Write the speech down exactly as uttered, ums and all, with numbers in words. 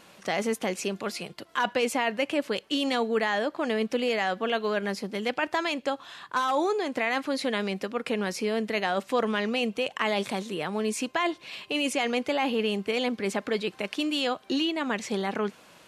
Entonces está el cien por ciento. A pesar de que fue inaugurado con un evento liderado por la gobernación del departamento, aún no entrará en funcionamiento porque no ha sido entregado formalmente a la alcaldía municipal. Inicialmente la gerente de la empresa Proyecta Quindío, Lina Marcela Roldán.